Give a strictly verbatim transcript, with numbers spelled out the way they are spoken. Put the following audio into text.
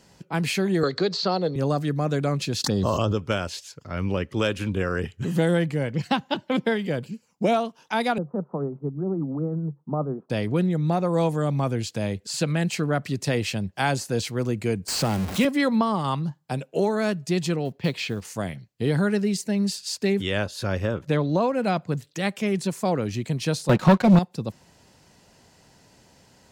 I'm sure you're a good son and you love your mother, don't you, Steve? Oh, the best. I'm like legendary. Very good. Very good. Well, I got a tip for you. You could really win Mother's Day. Win your mother over on Mother's Day. Cement your reputation as this really good son. Give your mom an Aura digital picture frame. Have you heard of these things, Steve? Yes, I have. They're loaded up with decades of photos. You can just like hook them up to the